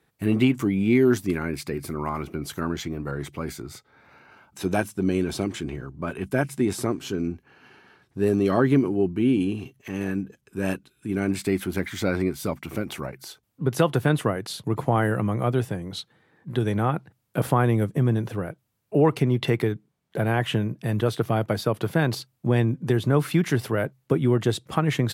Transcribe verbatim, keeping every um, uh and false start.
And indeed, for years, the United States and Iran has been skirmishing in various places. So that's the main assumption here. But if that's the assumption, then the argument will be and that the United States was exercising its self-defense rights. But self-defense rights require, among other things, do they not, a finding of imminent threat? Or can you take a, an action and justify it by self-defense when there's no future threat, but you are just punishing